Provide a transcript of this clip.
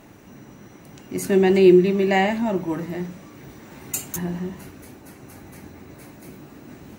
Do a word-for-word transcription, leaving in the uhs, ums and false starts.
इसमें मैंने इमली मिलाया है और गुड़ है।